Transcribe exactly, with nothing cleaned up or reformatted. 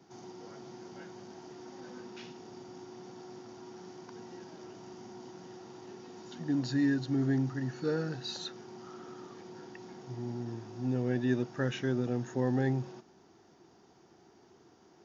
You can see it's moving pretty fast. Mm, no idea the pressure that I'm forming.